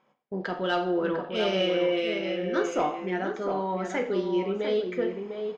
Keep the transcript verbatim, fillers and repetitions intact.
un capolavoro. Un capolavoro. E non so, mi ha dato, so, mi ha sai, dato, quei remake, sai, quei remake